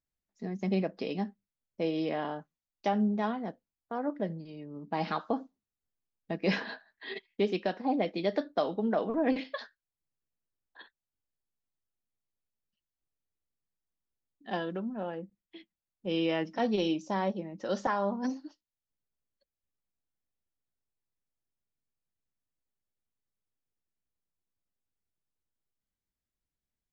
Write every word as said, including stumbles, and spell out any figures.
xem phim đọc truyện á, thì ờ, trong đó là có rất là nhiều bài học á, và kiểu chị chỉ cần thấy là chị đã tích tụ cũng đủ rồi. Ừ, đúng rồi. Thì ờ, có gì sai thì mình sửa sau.